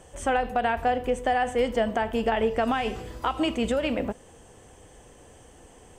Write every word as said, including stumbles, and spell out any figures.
सड़क बनाकर किस तरह से जनता की गाड़ी कमाई अपनी तिजोरी में